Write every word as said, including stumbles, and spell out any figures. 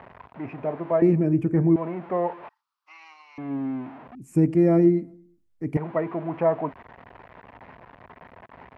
visitar tu país, me han dicho que es muy bonito. Y sé que hay, que es un país con mucha cultura.